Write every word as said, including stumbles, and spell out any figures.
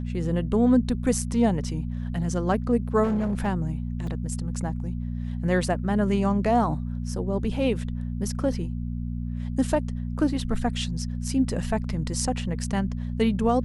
She is an adornment to Christianity, and has a likely grown young family," added Mister McSnagley. "And there's that mannerly young gal, so well behaved, Miss Clitty." In fact, Clitty's perfections seemed to affect him to such an extent that he dwelt